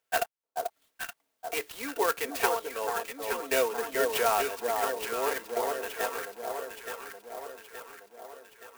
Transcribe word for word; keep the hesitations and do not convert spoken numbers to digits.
If you work in talent development, you know that your job is more important than ever.